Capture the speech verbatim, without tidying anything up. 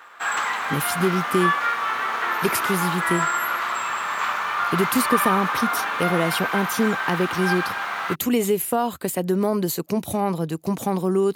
la fidélité, l'exclusivité, et de tout ce que ça implique, les relations intimes avec les autres, de tous les efforts que ça demande de se comprendre, de comprendre l'autre,